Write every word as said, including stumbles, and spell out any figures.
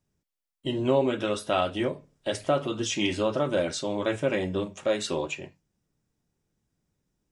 Il nome dello stadio è stato deciso attraverso un referendum fra i soci.